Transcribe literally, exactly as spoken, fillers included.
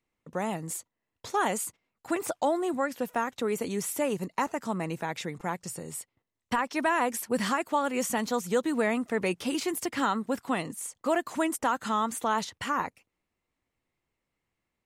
brands. Plus, Quince only works with factories that use safe and ethical manufacturing practices. Pack your bags with high-quality essentials you'll be wearing for vacations to come with Quince. Go to quince.com slash pack